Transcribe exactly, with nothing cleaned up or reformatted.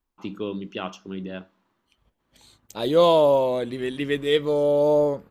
Mi piace come idea. Ah, io li, li vedevo